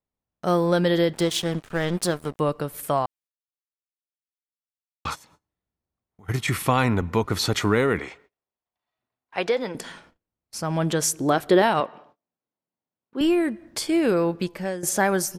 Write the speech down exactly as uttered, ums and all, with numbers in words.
A limited edition print of the Book of Thoth. Where did you find a book of such rarity? I didn't. Someone just left it out. Weird, too, because I was